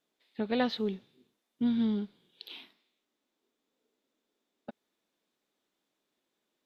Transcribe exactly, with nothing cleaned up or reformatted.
Creo que el azul. Ujú.